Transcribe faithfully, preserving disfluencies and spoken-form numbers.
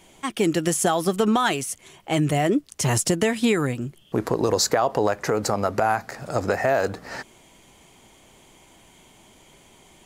back into the cells of the mice and then tested their hearing. We put little scalp electrodes on the back of the head.